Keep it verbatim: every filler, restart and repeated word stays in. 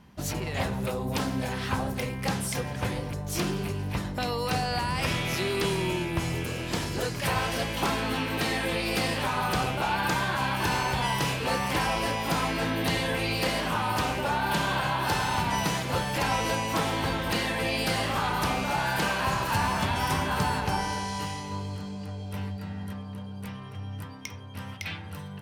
Ever wonder how they got so pretty? Oh, well, I do. Look out upon the myriad harbor. Look out upon the myriad harbor. Look out upon the myriad